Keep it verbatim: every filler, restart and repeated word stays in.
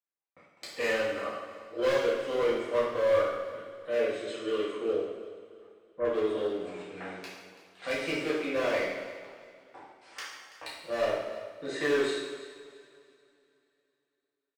And uh, love it flowing front bar. That is just really cool. Love those old ones. nineteen fifty-nine. Uh, this here's